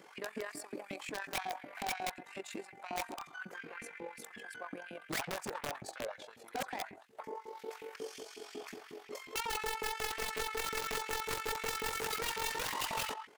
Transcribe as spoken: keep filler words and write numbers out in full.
You definitely want to make sure that uh, the pitch is above one hundred decibels, which is what we need. Yeah, that's a going start actually. Okay.